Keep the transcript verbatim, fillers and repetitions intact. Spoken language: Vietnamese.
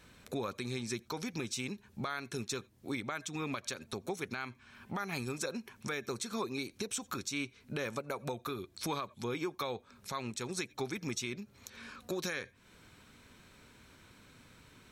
của tình hình dịch covid mười chín, Ban Thường trực Ủy ban Trung ương Mặt trận Tổ quốc Việt Nam ban hành hướng dẫn về tổ chức hội nghị tiếp xúc cử tri để vận động bầu cử phù hợp với yêu cầu phòng chống dịch covid mười chín. Cụ thể,